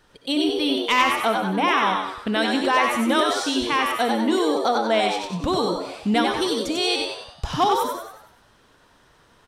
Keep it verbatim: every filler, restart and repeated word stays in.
anything as of now. But now you guys know she has a new alleged boo. Now he did post